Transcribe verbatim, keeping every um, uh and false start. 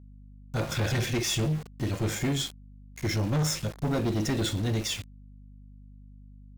Après réflexion, il refuse, jugeant mince la probabilité de son élection.